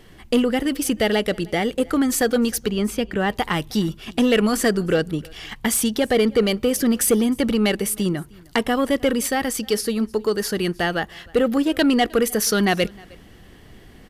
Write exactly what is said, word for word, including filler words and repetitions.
En lugar de visitar la capital, he comenzado mi experiencia croata aquí, en la hermosa Dubrovnik, así que aparentemente es un excelente primer destino. Acabo de aterrizar, así que estoy un poco desorientada, pero voy a caminar por esta zona a ver...